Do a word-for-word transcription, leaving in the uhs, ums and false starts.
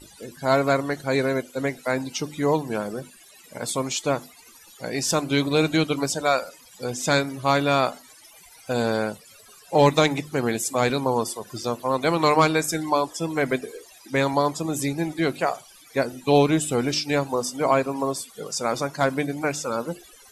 e, karar vermek, hayır evet demek bence çok iyi olmuyor abi. Yani sonuçta yani insan duyguları diyordur mesela e, sen hala e, oradan gitmemelisin, ayrılmamalısın o kızdan falan diyor ama normalde senin mantığın ve benim mantığının zihnin diyor ki ya doğruyu söyle, şunu yapmalısın diyor, ayrılmalısın diyor. Mesela sen kalbini dinlersen abi